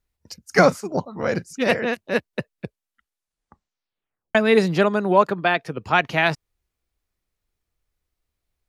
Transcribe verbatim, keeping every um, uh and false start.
Just goes a long way to scared. All right, ladies and gentlemen, welcome back to the podcast.